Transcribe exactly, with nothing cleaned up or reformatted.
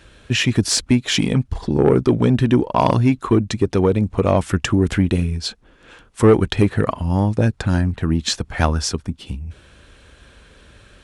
As she could speak, she implored the wind to do all he could to get the wedding put off for two or three days, for it would take her all that time to reach the palace of the king.